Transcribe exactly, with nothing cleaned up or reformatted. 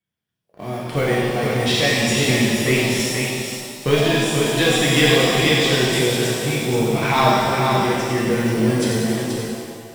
Uh, put it like machetes hitting his face. But just, but just to give a picture to people how how it gets here during the winter.